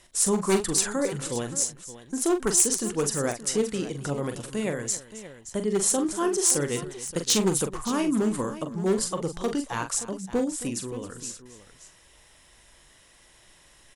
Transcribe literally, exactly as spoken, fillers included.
So great was her influence, and so persistent was her activity in government affairs, that it is sometimes asserted that she was the prime mover of most of the public acts of both these rulers.